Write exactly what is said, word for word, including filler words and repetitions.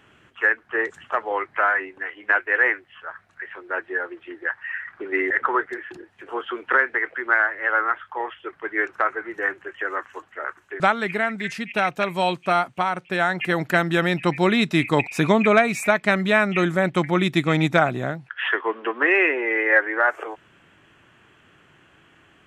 gente stavolta in, in aderenza ai sondaggi della vigilia. Quindi è come se ci fosse un trend che prima era nascosto e poi è diventato evidente e si è rafforzato. Dalle grandi città talvolta parte anche un cambiamento politico. Secondo lei sta cambiando il vento politico in Italia? Secondo me è arrivato